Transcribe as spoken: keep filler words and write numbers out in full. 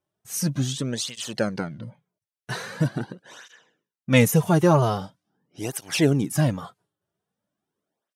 是不是这么信誓旦旦的？每次坏掉了，也总是有你在嘛。